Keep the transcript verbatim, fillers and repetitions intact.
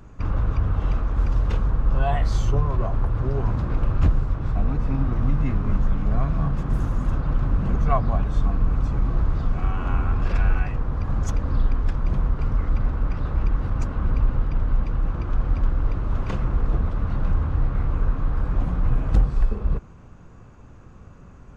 É, sono da porra. Essa noite eu não dormi direito já. Eu trabalho essa noite. Ai,